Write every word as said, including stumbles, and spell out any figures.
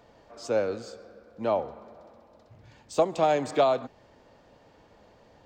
says no. Sometimes God